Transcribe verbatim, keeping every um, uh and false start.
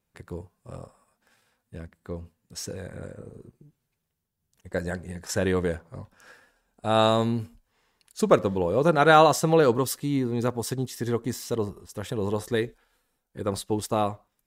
jako, uh, nějak jako se, uh, nějak, nějak sériově. Jo. Um, super to bylo, jo, ten areál Assemble je obrovský, za poslední čtyři roky se do, strašně rozrostly, je tam spousta